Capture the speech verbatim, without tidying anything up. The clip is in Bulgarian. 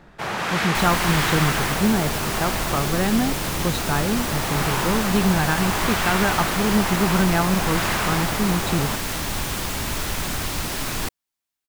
В началото на учебната година, ето така, по това време, баща ѝ на Сандърбъл вдигна раницата и каза: абсолютно ти забранява на ходиш по това нещо на училище.